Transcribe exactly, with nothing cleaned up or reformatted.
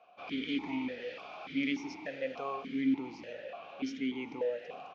कि एक वीरी सिस्टम में तो विंडोज़ है, इसलिए ये दो आता है।